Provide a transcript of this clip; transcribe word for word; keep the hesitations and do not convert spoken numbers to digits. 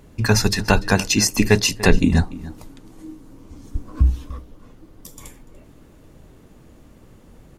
Unica società calcistica cittadina.